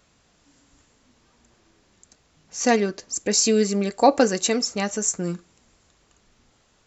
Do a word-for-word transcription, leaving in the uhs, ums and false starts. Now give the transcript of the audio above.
салют спроси у землекопа зачем снятся сны